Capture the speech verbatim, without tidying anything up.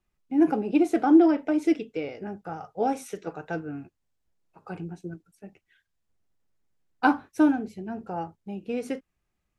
で、なんかイギリスバンドがいっぱいいすぎて、なんかオアシスとか多分わかります。なんかさっき、あ、そうなんですよ。なんか、ね、イギリス